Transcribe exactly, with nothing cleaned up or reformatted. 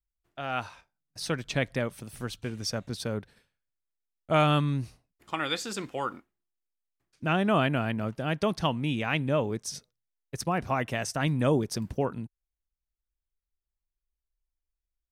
uh, I sort of checked out for the first bit of this episode. Um, Connor, this is important. No, I know, I know, I know. Don't tell me. I know it's it's my podcast. I know it's important.